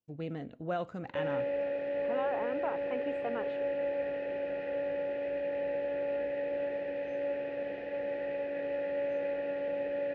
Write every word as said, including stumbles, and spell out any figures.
women. Welcome, Anna. Hello, Amber. Thank you so much.